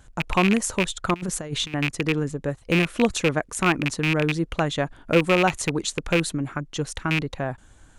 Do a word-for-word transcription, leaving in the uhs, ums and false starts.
Upon this hushed conversation entered Elizabeth, in a flutter of excitement and rosy pleasure, over a letter which the postman had just handed her.